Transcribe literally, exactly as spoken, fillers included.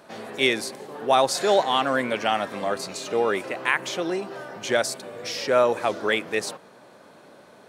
is, while still honoring the Jonathan Larson story, to actually just show how great this